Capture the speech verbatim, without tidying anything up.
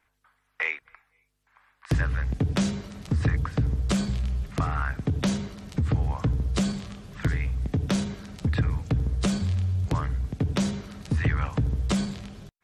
eight, seven, six, five, four, three, two, one, zero.